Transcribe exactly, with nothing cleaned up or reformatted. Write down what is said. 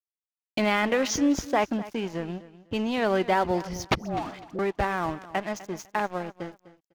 In Anderson's second season, he nearly doubled his point, rebound, and assist averages.